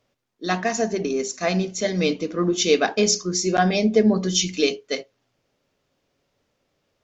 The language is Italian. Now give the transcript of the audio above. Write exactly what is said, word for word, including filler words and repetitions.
La casa tedesca inizialmente produceva esclusivamente motociclette.